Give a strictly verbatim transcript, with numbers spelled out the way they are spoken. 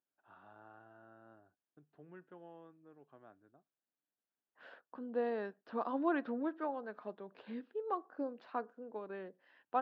아. 그 동물병원으로 가면 안 되나? 근데 저 아무리 동물병원에 가도 개미만큼 작은 거를 만